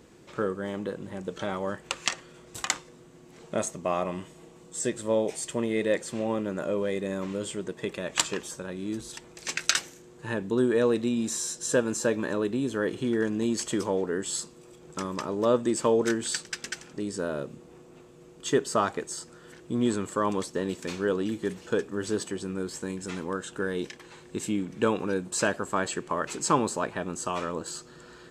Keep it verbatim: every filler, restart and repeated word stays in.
programmed it and had the power. That's the bottom. six volts, twenty-eight X one, and the oh eight M. Those were the pickaxe chips that I used. I had blue L E Ds, seven segment L E Ds right here in these two holders. Um, I love these holders, these uh, chip sockets. You can use them for almost anything, really. You could put resistors in those things and it works great if you don't want to sacrifice your parts. It's almost like having solderless.